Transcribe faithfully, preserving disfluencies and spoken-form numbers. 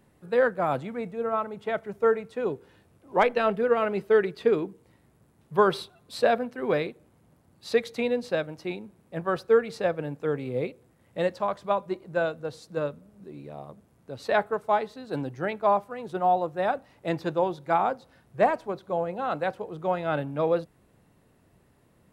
their gods. You read Deuteronomy chapter thirty-two. Write down Deuteronomy thirty-two, verse seven through eight, sixteen and seventeen, and verse thirty-seven and thirty-eight. And it talks about the, the, the, the, the, uh, the sacrifices and the drink offerings and all of that, and to those gods. That's what's going on. That's what was going on in Noah's